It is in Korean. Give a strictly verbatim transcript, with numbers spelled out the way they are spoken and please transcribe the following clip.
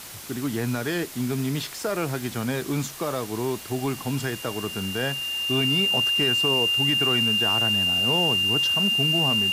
그리고 옛날에 임금님이 식사를 하기 전에 은숟가락으로 독을 검사했다고 그러던데 은이 어떻게 해서 독이 들어있는지 알아내나요? 이거 참 궁금합니다.